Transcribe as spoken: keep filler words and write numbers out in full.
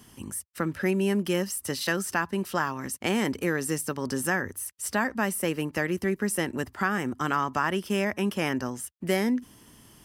From premium gifts to show-stopping flowers and irresistible desserts, start by saving thirty-three percent with Prime on all body care and candles. Then